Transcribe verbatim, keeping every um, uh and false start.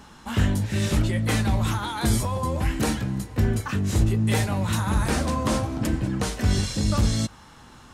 Here in Ohio, here in Ohio.